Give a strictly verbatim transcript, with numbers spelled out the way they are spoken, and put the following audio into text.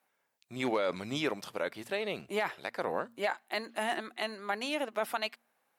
nieuwe manier om te gebruiken in je training. Ja. Lekker hoor. Ja, en, en, en manieren waarvan ik